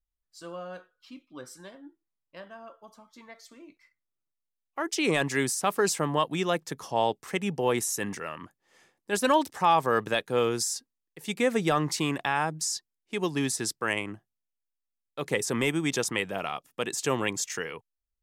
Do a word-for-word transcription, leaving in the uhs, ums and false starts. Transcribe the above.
So uh, keep listening, and uh, we'll talk to you next week. Archie Andrews suffers from what we like to call pretty boy syndrome. There's an old proverb that goes, if you give a young teen abs, he will lose his brain. Okay, so maybe we just made that up, but it still rings true.